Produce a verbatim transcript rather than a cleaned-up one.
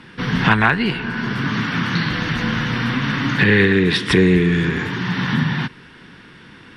a nadie. Este